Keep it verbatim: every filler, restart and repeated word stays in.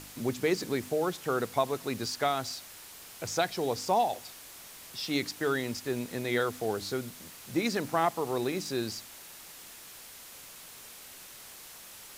which basically forced her to publicly discuss a sexual assault she experienced in, in the Air Force. So these improper releases